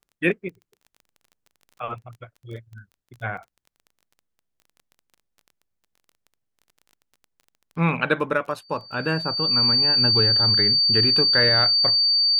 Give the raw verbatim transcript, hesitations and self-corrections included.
Jadi kalau sampai kita Hmm, ada beberapa spot. Ada satu namanya Nagoya Tamrin. Jadi itu kayak per,